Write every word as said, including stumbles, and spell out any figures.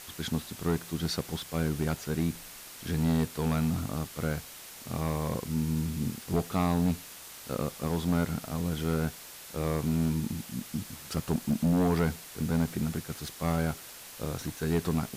úspešnosti projektu, že sa pospájajú viacerí, že nie je to len pre lokálny rozmer, ale že sa to môže, ten benefit napríklad sa spája, síce je to na